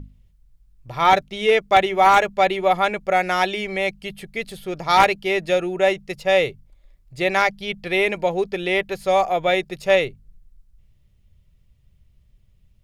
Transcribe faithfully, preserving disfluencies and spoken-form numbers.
भारतीय परिवार परिवहन प्रणालीमे किछु किछु सुधारके जरूरति छै, जेनाकि ट्रेन बहुत लेट सँ अबैत छै।